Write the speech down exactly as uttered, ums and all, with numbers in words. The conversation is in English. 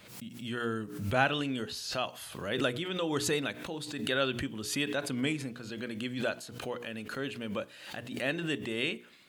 you're battling yourself, right? Like, even though we're saying, like, post it, get other people to see it, that's amazing because they're going to give you that support and encouragement. But at the end of the day,